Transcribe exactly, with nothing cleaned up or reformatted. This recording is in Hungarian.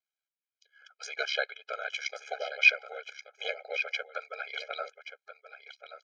Az igazságügyi tanácsosnak fogalma sem volt, milyen korba csöppen bele hirtelen.